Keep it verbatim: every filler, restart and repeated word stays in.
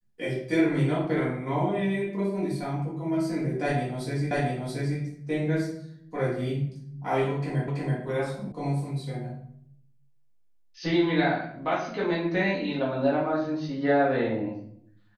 el término, pero no he profundizado un poco más en detalle. No sé si tengas por allí algo que me puedas contar cómo funciona. Sí, mira, básicamente y la manera más sencilla